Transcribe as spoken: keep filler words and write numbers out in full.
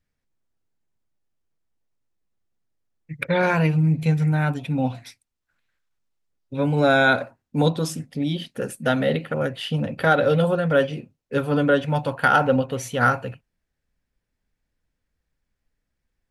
Cara, eu não entendo nada de moto. Vamos lá. Motociclistas da América Latina. Cara, eu não vou lembrar de. Eu vou lembrar de motocada, motociata.